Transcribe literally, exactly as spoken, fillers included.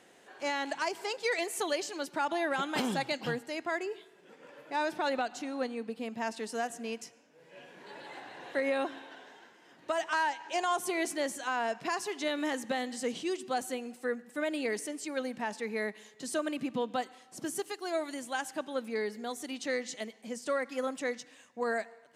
And I think your installation was probably around my second birthday party. Yeah, I was probably about two when you became pastor, so that's neat for you. But uh, in all seriousness, uh, Pastor Jim has been just a huge blessing for, for many years, since you were lead pastor here, to so many people. But specifically over these last couple of years, Mill City Church and historic Elam Church were